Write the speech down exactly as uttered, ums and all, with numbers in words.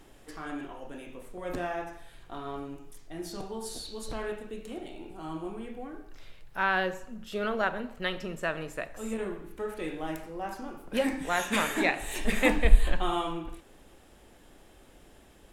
time in Albany before that. Um, and so we'll we'll start at the beginning. Um, when were you born? Uh, June eleventh, nineteen seventy-six. Oh, you had a birthday like last month. Yeah, last month, yes. um,